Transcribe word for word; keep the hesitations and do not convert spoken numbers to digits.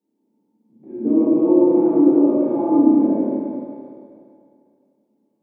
And those, those kinds of commentaries